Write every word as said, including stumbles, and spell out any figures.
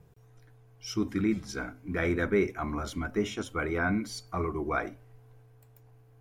S'utilitza gairebé amb les mateixes variants a l'Uruguai.